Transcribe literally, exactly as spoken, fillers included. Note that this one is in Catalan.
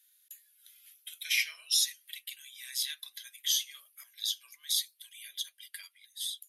Tot això sempre que no hi haja contradicció amb les normes sectorials aplicables.